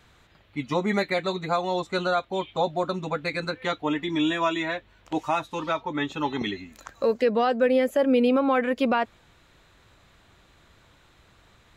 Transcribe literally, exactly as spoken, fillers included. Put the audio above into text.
कि जो भी मैं कैटलॉग दिखाऊंगा उसके अंदर आपको टॉप बॉटम दुपट्टे के अंदर क्या क्वालिटी मिलने वाली है वो खास तौर पे आपको मेंशन होकर मिलेगी। ओके, बहुत बढ़िया सर। मिनिमम ऑर्डर की बात